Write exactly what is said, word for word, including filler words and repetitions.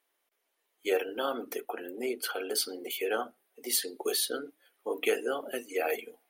Yerna ameddakel-nni yettxelliṣen kra d iseggasen, uggadeɣ ad yeɛyu.